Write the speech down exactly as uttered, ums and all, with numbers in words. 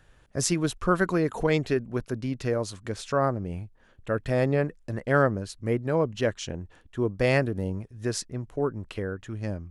As he was perfectly acquainted with the details of gastronomy, D'Artagnan and Aramis made no objection to abandoning this important care to him.